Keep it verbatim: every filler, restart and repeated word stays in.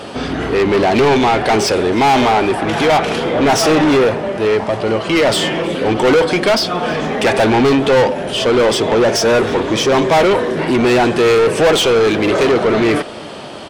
eh, melanoma, cáncer de mama, en definitiva, una serie de patologías oncológicas que hasta el momento solo se podía acceder por juicio de amparo y mediante esfuerzo del Ministerio de Economía y